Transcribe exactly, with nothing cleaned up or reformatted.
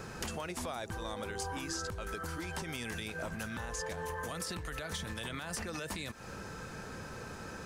twenty-five kilometers east of the Cree community of Nemaska. Once in production, the Nemaska Lithium